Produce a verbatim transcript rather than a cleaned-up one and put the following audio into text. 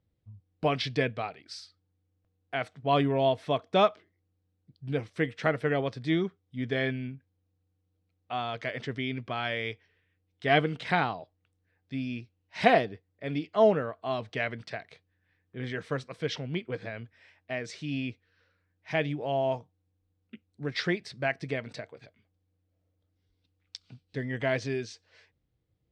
bunch of dead bodies. After while you were all fucked up, fig- trying to figure out what to do, you then uh, got intervened by Gavin Cal, the head and the owner of Gavin Tech. It was your first official meet with him, as he had you all retreat back to Gavin Tech with him. During your guys'